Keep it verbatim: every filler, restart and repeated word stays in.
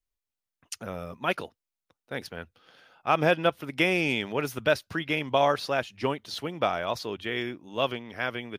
Uh, Michael, thanks, man. I'm heading up for the game. What is the best pregame bar slash joint to swing by? Also, Jay loving having the